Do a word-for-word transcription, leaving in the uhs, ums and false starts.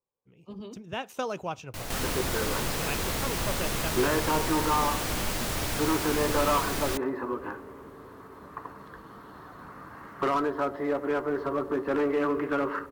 me. Mm-hmm. To me that felt like watching a play. I probably felt that. पुराने साथी अपने अपने सबक पे चलेंगे उनकी तरफ